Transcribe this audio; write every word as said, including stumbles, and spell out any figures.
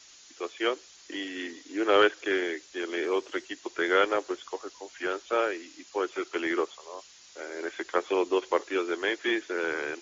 situación. Y, y una vez que, que el otro equipo te gana, pues coge confianza y, y puede ser peligroso, ¿no? Eh, en ese caso, dos partidos de Memphis, eh,